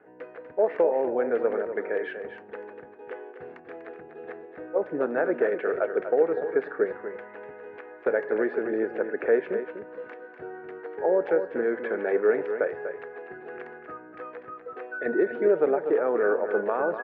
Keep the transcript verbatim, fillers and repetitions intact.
or show all windows of an application. Open the navigator at the borders of your screen. Select a recently used application, or just move to a neighboring space. And if you are the lucky owner of a mouse